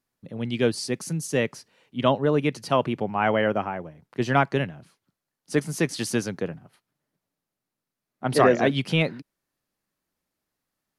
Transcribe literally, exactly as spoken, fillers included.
And when you go six and six, you don't really get to tell people my way or the highway because you're not good enough. Six and six just isn't good enough. I'm sorry. I, you can't.